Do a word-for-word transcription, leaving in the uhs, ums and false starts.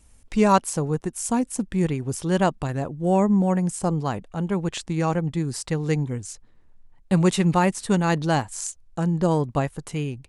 Piazza, with its sights of beauty, was lit up by that warm morning sunlight under which the autumn dew still lingers, and which invites to an idlesse, undulled by fatigue.